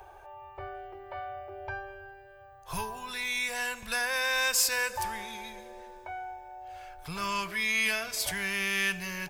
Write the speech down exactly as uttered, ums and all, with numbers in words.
Holy and blessed three, glorious Trinity,